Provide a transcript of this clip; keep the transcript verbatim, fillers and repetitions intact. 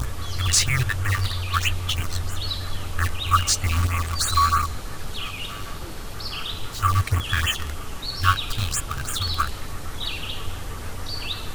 It was here that men worshipped Jesus at once the eating of sorrow. So compassion, not peace but a sword.